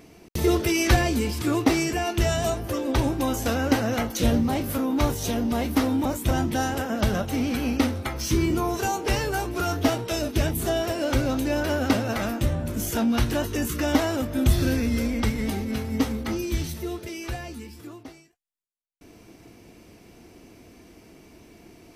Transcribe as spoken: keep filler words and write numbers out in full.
Iubirea, ești iubirea mea frumoasă, cel mai frumos, cel mai frumos trandafir. Și nu vreau de la vreodată viața mea să mă tratezi ca pe un străin. Ești iubirea, ești iubirea.